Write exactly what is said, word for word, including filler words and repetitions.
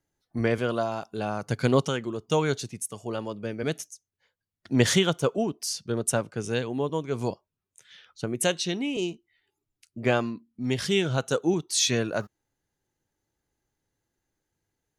מעבר לתקנות הרגולטוריות שתצטרכו לעמוד בהן, באמת מחיר הטעות במצב כזה הוא מאוד מאוד גבוה. עכשיו מצד שני, גם מחיר הטעות של